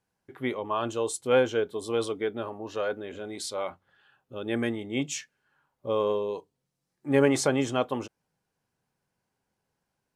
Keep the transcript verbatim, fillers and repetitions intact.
o manželstve, že je to zväzok jedného muža a jednej ženy, sa nemení nič. Nemení sa nič na tom, že